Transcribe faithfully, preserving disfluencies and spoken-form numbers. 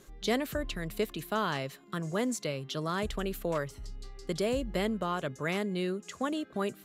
Jennifer turned fifty-five on Wednesday, July twenty-fourth, the day Ben bought a brand new twenty point